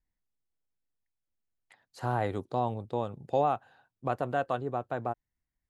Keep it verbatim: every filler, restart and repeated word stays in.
ใช่ถูกต้องคุณต้นเพราะว่าบัสจำได้ตอนที่บัสไปบัส